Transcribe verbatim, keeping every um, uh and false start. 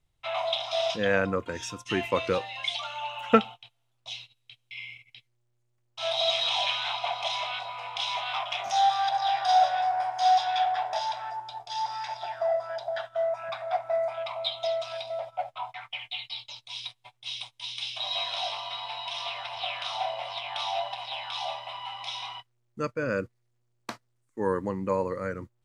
Yeah, no thanks. That's pretty fucked up. Not bad for a one dollar item.